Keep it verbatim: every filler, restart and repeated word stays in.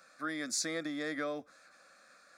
in San Diego.